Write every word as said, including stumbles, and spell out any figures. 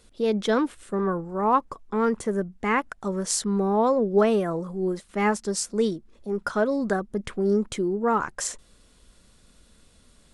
He had jumped from a rock onto the back of a small whale who was fast asleep and cuddled up between two rocks.